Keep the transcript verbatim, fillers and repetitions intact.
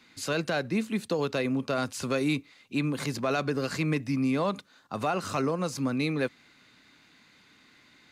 ישראל תעדיף לפתור את העימות הצבאי עם חיזבאללה בדרכים מדיניות, אבל חלון הזמנים